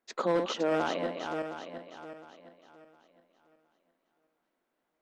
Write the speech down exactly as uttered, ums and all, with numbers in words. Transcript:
It's called Shariah.